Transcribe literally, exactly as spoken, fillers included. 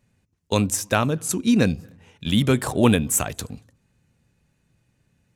Und damit zu Ihnen, liebe Kronenzeitung.